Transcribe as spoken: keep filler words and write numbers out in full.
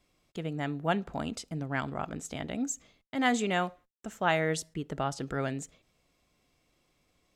giving them one point in the round-robin standings. And as you know, the Flyers beat the Boston Bruins